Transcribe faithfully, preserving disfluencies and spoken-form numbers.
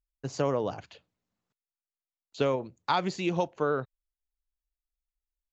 Minnesota left. So obviously you hope for